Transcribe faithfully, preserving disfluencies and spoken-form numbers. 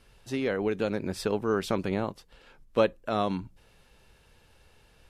I would have done it in a silver or something else. But um,